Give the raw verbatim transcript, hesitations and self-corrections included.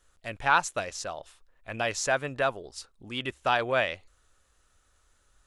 and past thyself, and thy seven devils leadeth thy way.